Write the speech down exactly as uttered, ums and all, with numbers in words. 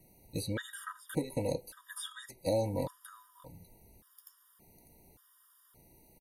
is made from coconut and